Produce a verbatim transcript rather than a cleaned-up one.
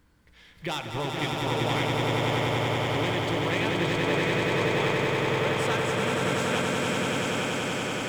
got broken for a while. When Durant